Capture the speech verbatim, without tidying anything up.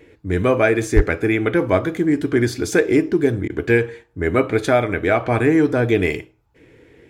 මෙම වෛරසය පැතිරීමට වගකිව යුතු පිරිස් ලෙස ඒත්තු ගැන්වීමට මෙම ප්‍රචාරණ ව්‍යාපාරය යොදාගෙනේ.